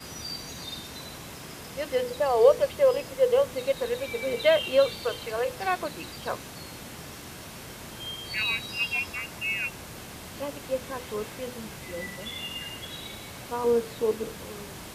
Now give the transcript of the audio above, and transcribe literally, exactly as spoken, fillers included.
Meu Deus do céu, a outra que chegou ali, que Deus, não sei o que, fazer vídeo, e eu, pronto, chega lá e esperar contigo. Tchau. Sabe que esse ator fez um filme, fala sobre